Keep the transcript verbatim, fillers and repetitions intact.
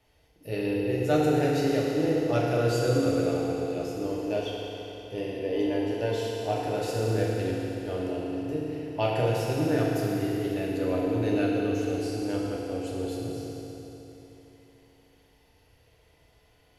Eee, ve zaten her şeyi yapmayı arkadaşlarımla beraber oluyor. Aslında hobiler eee, ve eğlenceler arkadaşlarımla hep benim yönlendirdi. Arkadaşlarınla yaptığın bir eğlence var mı? Nelerden hoşlanırsınız? Ne yapmaktan hoşlanırsınız?